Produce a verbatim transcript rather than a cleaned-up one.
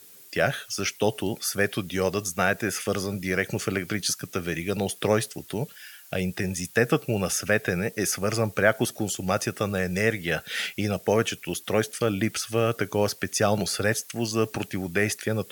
тях, защото светодиодът, знаете, е свързан директно в електрическата верига на устройството, а интензитетът му на светене е свързан пряко с консумацията на енергия и на повечето устройства липсва такова специално средство за противодействие на